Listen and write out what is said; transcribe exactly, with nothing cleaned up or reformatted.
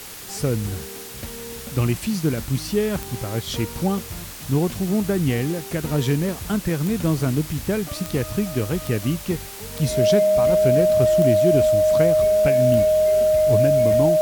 sonne. Dans Les Fils de la poussière, qui paraissent chez Point, nous retrouvons Daniel, quadragénaire interné dans un hôpital psychiatrique de Reykjavik, qui se jette par la fenêtre sous les yeux de son frère Palmi. Au même moment,